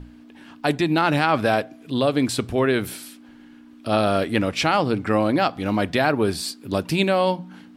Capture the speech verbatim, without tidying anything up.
I did not have that loving, supportive, uh, you know, childhood growing up. You know, my dad was Latino.